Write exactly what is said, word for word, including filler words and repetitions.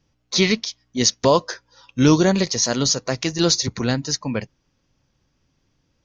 Kirk y Spock logran rechazar los ataques de los tripulantes convertidos.